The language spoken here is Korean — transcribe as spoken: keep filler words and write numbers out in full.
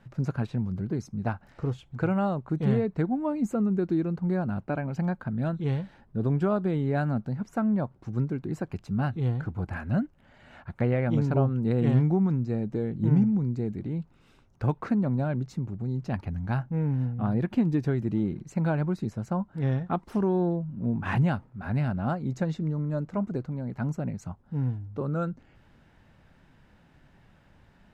분석하시는 분들도 있습니다. 그렇습니다. 그러나 그 뒤에 예. 대공황이 있었는데도 이런 통계가 나왔다는 걸 생각하면 예. 노동조합에 의한 어떤 협상력 부분들도 있었겠지만 예. 그보다는 아까 이야기한 인구. 것처럼 예, 예. 인구 문제들, 이민 음. 문제들이 더 큰 영향을 미친 부분이 있지 않겠는가? 음. 아, 이렇게 이제 저희들이 생각을 해볼 수 있어서 예. 앞으로 뭐 만약 만에 하나 이천십육 년 트럼프 대통령이 당선해서 음. 또는